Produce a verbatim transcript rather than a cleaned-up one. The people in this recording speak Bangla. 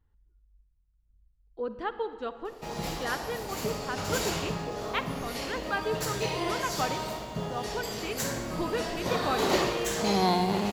অধ্যাপক যখন ক্লাসের মধ্যে ছাত্রটিকে এক সন্ত্রাসবাদীর সঙ্গে তুলনা করেন তখন সে ক্ষোভে ফেটে পড়ে।